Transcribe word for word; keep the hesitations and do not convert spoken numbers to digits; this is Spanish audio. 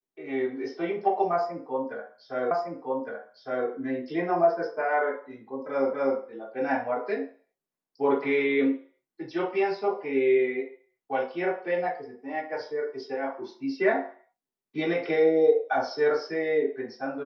Eh, estoy un poco más en contra, o sea, más en contra, o sea, me inclino más a estar en contra de la pena de muerte, porque yo pienso que cualquier pena que se tenga que hacer que sea justicia, tiene que hacerse pensando